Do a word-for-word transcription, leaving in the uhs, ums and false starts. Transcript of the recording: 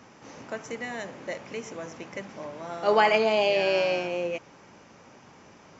consider that place was vacant for a while. A while, yeah, yeah, yeah, yeah, yeah.